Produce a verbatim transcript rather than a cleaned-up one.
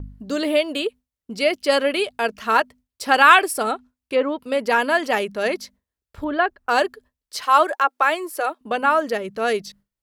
दुल्हेन्डी, जे चरड़ी अर्थात छराडसँ के रूपमे जानल जाइत अछि, फूलक अर्क, छाउर आ पानि सँ बनाओल जाइत अछि।